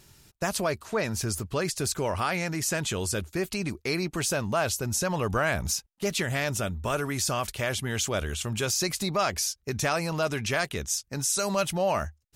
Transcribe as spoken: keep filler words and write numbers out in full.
That's why Quince is the place to score high-end essentials at fifty to eighty percent less than similar brands. Get your hands on buttery soft cashmere sweaters from just sixty bucks, Italian leather jackets, and so much more.